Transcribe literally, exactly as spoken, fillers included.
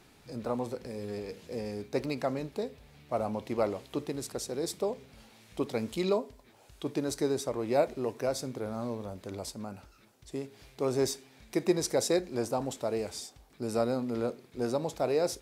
entramos eh, eh, técnicamente para motivarlo. Tú tienes que hacer esto, tú tranquilo, tú tienes que desarrollar lo que has entrenado durante la semana, ¿sí? Entonces, ¿qué tienes que hacer? Les damos tareas. Les, daré, les damos tareas